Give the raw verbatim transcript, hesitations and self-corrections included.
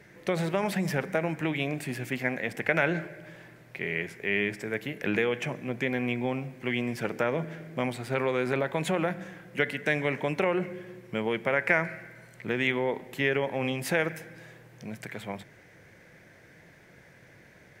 Entonces vamos a insertar un plugin, si se fijan, este canal, que es este de aquí, el D ocho, no tiene ningún plugin insertado. Vamos a hacerlo desde la consola. Yo aquí tengo el control, me voy para acá, le digo quiero un insert, en este caso vamos a